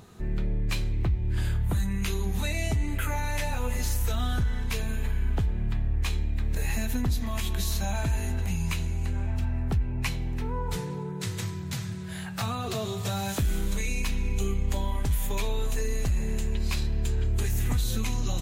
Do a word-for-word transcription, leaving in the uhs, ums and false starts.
When the wind cried out his thunder, the heavens marched beside me. All over, we were born for this. With Rasul